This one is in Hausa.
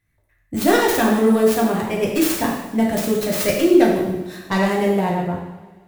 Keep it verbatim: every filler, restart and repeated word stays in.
Za a samu ruwan sama haɗe da iska na kaso casa'in da hudu a ranar Laraba.